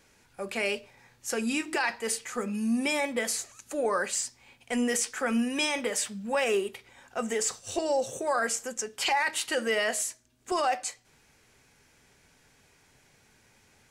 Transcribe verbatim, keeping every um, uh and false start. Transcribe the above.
Okay, so you've got this tremendous force and this tremendous weight of this whole horse that's attached to this foot.